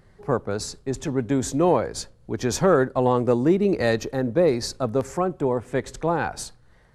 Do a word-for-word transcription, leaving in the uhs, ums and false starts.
purpose is to reduce noise, which is heard along the leading edge and base of the front door fixed glass.